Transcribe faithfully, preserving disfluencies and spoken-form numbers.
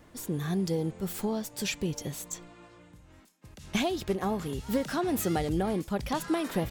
Wir müssen handeln, bevor es zu spät ist. Hey, ich bin Auri. Willkommen zu meinem neuen Podcast Minecraft